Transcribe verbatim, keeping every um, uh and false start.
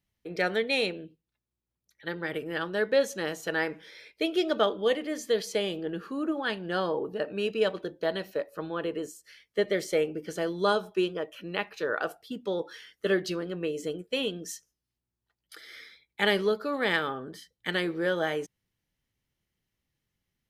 writing down their name and I'm writing down their business and I'm thinking about what it is they're saying and who do I know that may be able to benefit from what it is that they're saying, because I love being a connector of people that are doing amazing things. And I look around and I realize